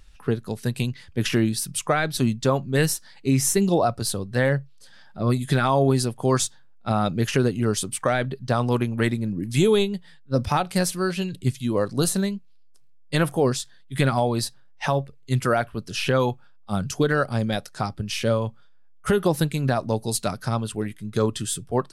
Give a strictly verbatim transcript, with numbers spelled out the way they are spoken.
Critical Thinking. Make sure you subscribe so you don't miss a single episode there. Uh, you can always, of course, uh, make sure that you're subscribed, downloading, rating, and reviewing the podcast version if you are listening. And of course, you can always help interact with the show on Twitter. I'm at The Coppin Show. critical thinking dot locals dot com is where you can go to support